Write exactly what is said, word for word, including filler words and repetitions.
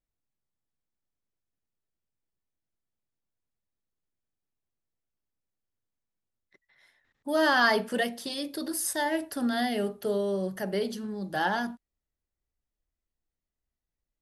Uai, por aqui tudo certo, né? Eu tô, acabei de mudar.